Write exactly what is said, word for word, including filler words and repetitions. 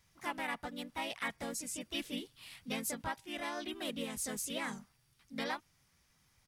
kamera pengintai atau C C T V, dan sempat viral di media sosial. Dalam